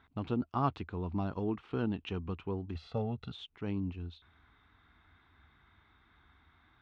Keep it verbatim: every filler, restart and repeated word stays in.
Not an article of my old furniture but will be sold to strangers.